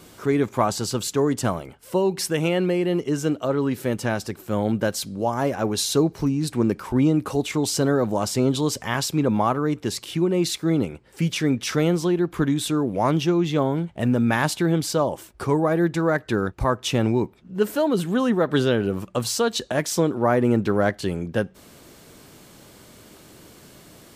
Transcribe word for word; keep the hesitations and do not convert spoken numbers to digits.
creative process of storytelling. Folks, The Handmaiden is an utterly fantastic film. That's why I was so pleased when the Korean Cultural Center of Los Angeles asked me to moderate this Q and A screening featuring translator-producer Won Jo-jeong and the master himself, co-writer-director Park Chan-wook. The film is really representative of such excellent writing and directing that